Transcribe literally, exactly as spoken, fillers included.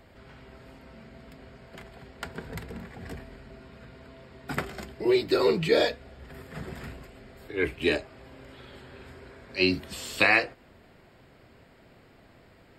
What are you doing, Jet? There's Jet. He's fat.